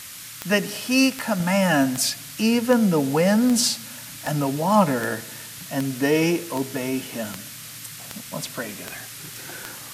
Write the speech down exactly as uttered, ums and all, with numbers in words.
that he commands even the winds and the water, and they obey him. Let's pray together.